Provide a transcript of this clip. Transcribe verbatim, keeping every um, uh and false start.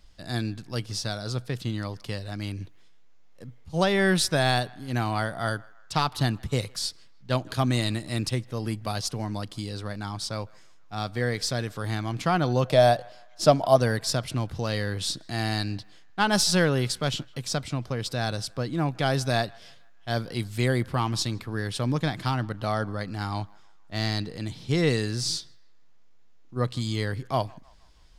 And like you said, as a fifteen-year-old kid, I mean, players that, you know, are, are top ten picks don't come in and take the league by storm like he is right now. So uh, very excited for him. I'm trying to look at some other exceptional players, and not necessarily exception, exceptional player status, but, you know, guys that have a very promising career. So I'm looking at Connor Bedard right now, and in his rookie year, he, oh,